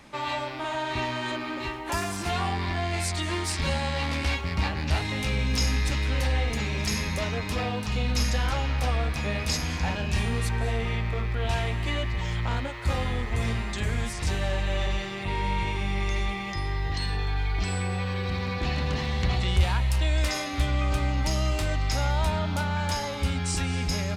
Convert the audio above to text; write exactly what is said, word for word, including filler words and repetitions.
Broken down carpet and a newspaper blanket on a cold winter's day. The afternoon would come, I'd see him